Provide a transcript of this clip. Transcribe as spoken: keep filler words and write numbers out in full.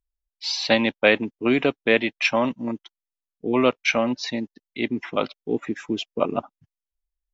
Seine beiden Brüder Paddy John und Ola John sind ebenfalls Profifußballer.